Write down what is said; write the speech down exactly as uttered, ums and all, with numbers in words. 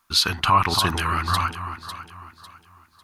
and titles in their own right.